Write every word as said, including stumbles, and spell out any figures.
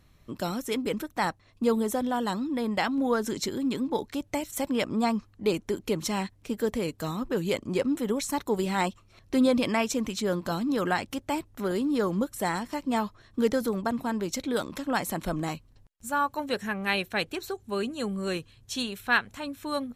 có diễn biến phức tạp, nhiều người dân lo lắng nên đã mua dự trữ những bộ kit test xét nghiệm nhanh để tự kiểm tra khi cơ thể có biểu hiện nhiễm virus SARS-xê o vê hai. Tuy nhiên hiện nay trên thị trường có nhiều loại kit test với nhiều mức giá khác nhau, người tiêu dùng băn khoăn về chất lượng các loại sản phẩm này. Do công việc hàng ngày phải tiếp xúc với nhiều người, chị Phạm Thanh Phương